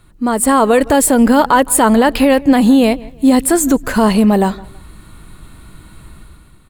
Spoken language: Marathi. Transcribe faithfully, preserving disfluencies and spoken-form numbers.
माझा आवडता संघ आज चांगला खेळत नाहीये याचंच दुःख आहे मला.